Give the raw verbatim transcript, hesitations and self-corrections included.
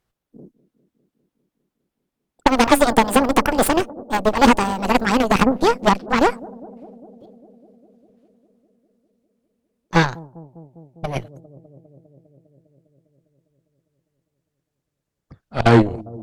انا قصدي انت النظام ان انت كل سنه بيبقى لها مجالات معينه يدخلوك فيها بيعرفوك عليها. اه تمام. ايوه